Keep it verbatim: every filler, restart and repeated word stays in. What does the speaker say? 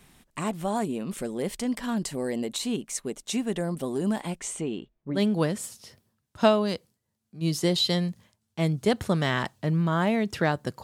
Add volume for lift and contour in the cheeks with Juvederm Voluma X C. Linguist, poet, musician, and diplomat admired throughout the